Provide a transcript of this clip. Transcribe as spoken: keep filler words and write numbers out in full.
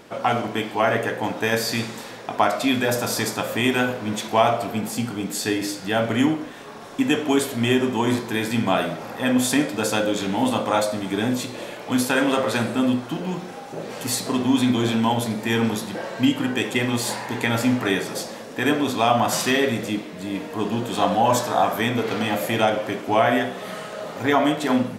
Agropecuária, que acontece a partir desta sexta-feira, vinte e quatro, vinte e cinco, vinte e seis de abril, e depois primeiro, dois e três de maio. É no centro da cidade de Dois Irmãos, na Praça do Imigrante, onde estaremos apresentando tudo que se produz em Dois Irmãos em termos de micro e pequenos, pequenas empresas. Teremos lá uma série de, de produtos à mostra, à venda, também a feira agropecuária. Realmente é um